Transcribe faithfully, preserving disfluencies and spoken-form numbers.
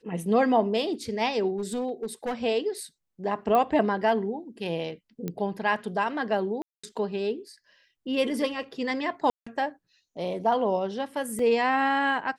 Mas normalmente, né, eu uso os correios da própria Magalu, que é um contrato da Magalu, os correios, e eles vêm aqui na minha porta é, da loja fazer a, a